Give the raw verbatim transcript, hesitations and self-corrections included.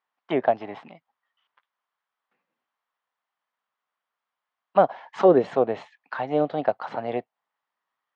っていう感じですね。まあ、そうですそうです。改善をとにかく重ねる